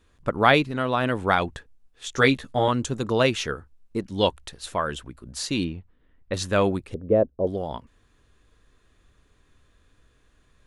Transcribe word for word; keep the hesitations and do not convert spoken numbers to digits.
but right in our line of route, straight on to the glacier, it looked, as far as we could see, as though we could get along.